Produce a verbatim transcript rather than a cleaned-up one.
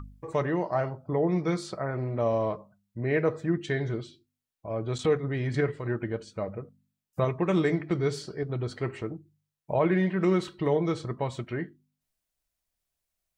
for you. I've cloned this and uh, made a few changes uh, just so it will be easier for you to get started. So I'll put a link to this in the description. All you need to do is clone this repository.